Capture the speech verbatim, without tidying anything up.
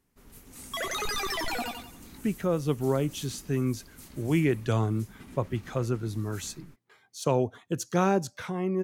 Because of righteous things we had done, but because of his mercy. So it's God's kindness